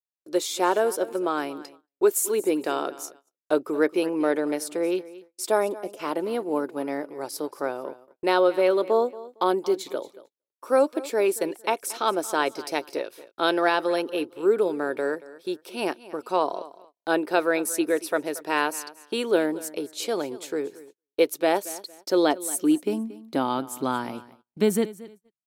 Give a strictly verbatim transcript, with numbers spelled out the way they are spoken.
The Shadows of the Mind with Sleeping Dogs, a gripping murder mystery starring Academy Award winner Russell Crowe. Now available on digital. Crowe portrays an ex-homicide detective, unraveling a brutal murder he can't recall. Uncovering secrets from his past, he learns a chilling truth. It's best to let sleeping dogs lie. Visit